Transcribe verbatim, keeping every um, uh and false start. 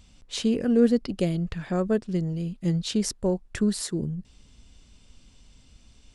She alluded again to Herbert Linley, and she spoke too soon.